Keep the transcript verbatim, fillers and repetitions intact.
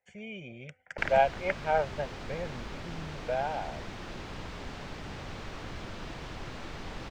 See that it hasn't been too bad.